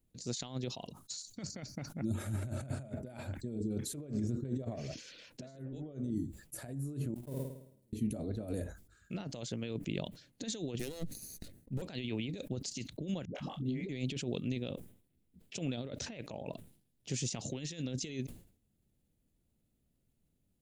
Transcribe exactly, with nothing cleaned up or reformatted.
次伤就好了。对啊，就就吃过几次亏就好了。但是如果你财资雄厚，去找个教练，那倒是没有必要。但是我觉得，我感觉有一个我自己估摸着哈，有一个原因就是我的那个重量有点太高了，就是想浑身能借力。